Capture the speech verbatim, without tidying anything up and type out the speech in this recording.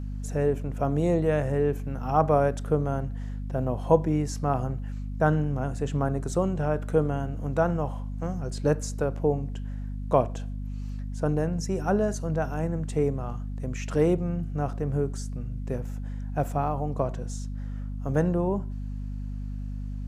helfen, Familie helfen, Arbeit kümmern, dann noch Hobbys machen, dann sich um meine Gesundheit kümmern und dann noch ne, als letzter Punkt Gott. Sondern sieh alles unter einem Thema, dem Streben nach dem Höchsten, der Erfahrung Gottes. Und wenn du